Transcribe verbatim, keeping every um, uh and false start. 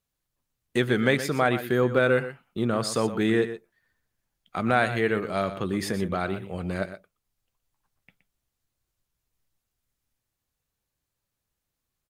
if it makes somebody feel better, you know, so be it. I'm not here to uh, police anybody on that.